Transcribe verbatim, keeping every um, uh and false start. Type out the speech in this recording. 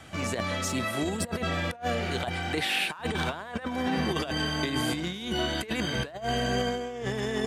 Si vous avez peur des chagrins d'amour, évitez les bêtes.